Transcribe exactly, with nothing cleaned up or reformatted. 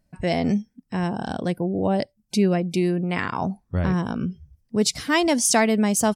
happen. Uh, like, what do I do now? Right. Um, which kind of started my self